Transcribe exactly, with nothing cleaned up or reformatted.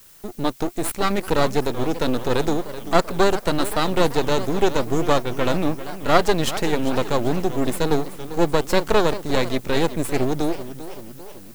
ಮತ್ತು ಇಸ್ಲಾಮಿಕ್ ರಾಜ್ಯದ ಗುರುತನ್ನು ತೊರೆದು ಅಕ್ಬರ್ ತನ್ನ ಸಾಮ್ರಾಜ್ಯದ ದೂರದ ಭೂಭಾಗಗಳನ್ನು ರಾಜನಿಷ್ಠೆಯ ಮೂಲಕ ಒಂದುಗೂಡಿಸಲು ಒಬ್ಬ ಚಕ್ರವರ್ತಿಯಾಗಿ ಪ್ರಯತ್ನಿಸಿರುವುದು